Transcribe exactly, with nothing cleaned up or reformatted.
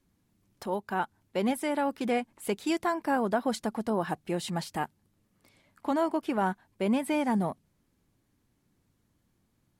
とおか、ベネズエラ沖で石油タンカーを拿捕したことを発表しました。この動きはベネズエラの